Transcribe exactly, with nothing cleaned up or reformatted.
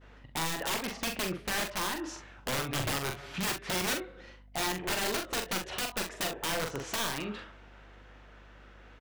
And I'll be speaking four times. Und ich habe vier Themen. And when I looked at the topics that I was assigned,